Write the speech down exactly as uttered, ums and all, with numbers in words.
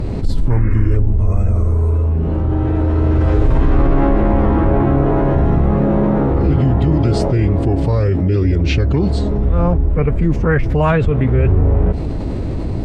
It's from the Empire. Could you do this thing for five million shekels? Well, but a few fresh flies would be good.